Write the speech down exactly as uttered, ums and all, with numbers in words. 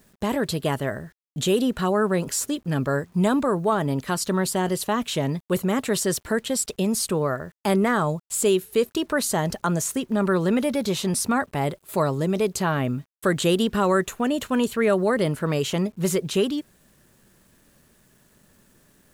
better together. J D Power ranks Sleep Number number one in customer satisfaction with mattresses purchased in-store. And now, save fifty percent on the Sleep Number Limited Edition Smart Bed for a limited time. For J D Power twenty twenty-three award information, visit J D